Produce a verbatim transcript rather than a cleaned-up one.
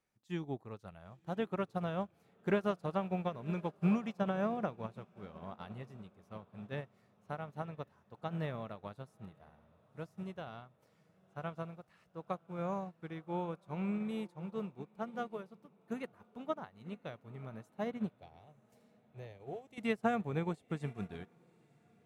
지우고 그러잖아요. 다들 그렇잖아요. 그래서 저장 공간 없는 거 국룰이잖아요 라고 하셨고요. 안혜진님께서 근데 사람 사는 거 다 똑같네요 라고 하셨습니다. 그렇습니다. 사람 사는 거 다 똑같고요. 그리고 정리 정돈 못한다고 해서 또 그게 나쁜 건 아니니까요. 본인만의 스타일이니까. 네, 오오디디에 사연 보내고 싶으신 분들